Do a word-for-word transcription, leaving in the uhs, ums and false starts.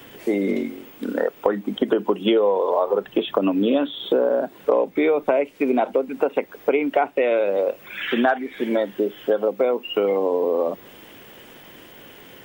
η πολιτική του Υπουργείου Αγροτικής Οικονομίας, το οποίο θα έχει τη δυνατότητα σε, πριν κάθε συνάντηση με τις Ευρωπαίους